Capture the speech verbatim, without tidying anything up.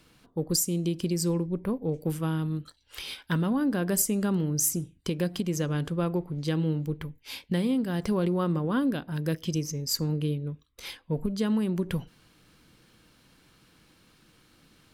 okusindiikiriza olubuto okuvaamu. Amawanga agasinga mu nsi tegakkiriza bantu baago kuggyamu mbuto, naye ng'ate waliwo amawanga agakkiriza ensonga eno. Okuggyamu embuto